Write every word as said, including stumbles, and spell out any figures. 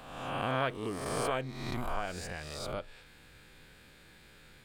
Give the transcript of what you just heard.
Uh, so I, I understand this, but